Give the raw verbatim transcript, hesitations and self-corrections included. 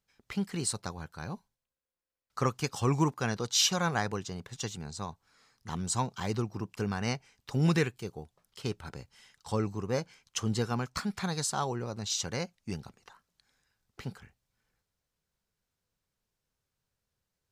핑클이 있었다고 할까요? 그렇게 걸그룹 간에도 치열한 라이벌전이 펼쳐지면서 남성 아이돌 그룹들만의 동무대를 깨고 K-팝에 걸그룹의 존재감을 탄탄하게 쌓아 올려가던 시절의 유행가입니다. 핑클.